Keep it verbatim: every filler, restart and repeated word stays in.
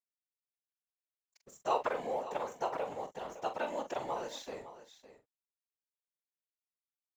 С добрым утром, с добрым утром, с добрым утром, малыши.